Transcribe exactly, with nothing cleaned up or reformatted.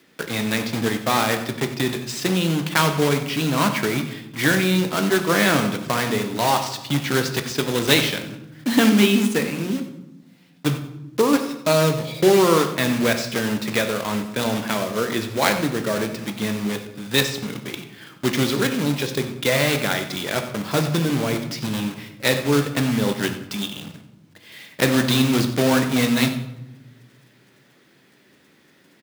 in nineteen thirty-five depicted singing cowboy Gene Autry journeying underground to find a lost futuristic civilization. Amazing. The birth of horror and Western together on film, however, is widely regarded to begin with this movie, which was originally just a gag idea from husband and wife team Edward and Mildred Dean. Edward Dean was born in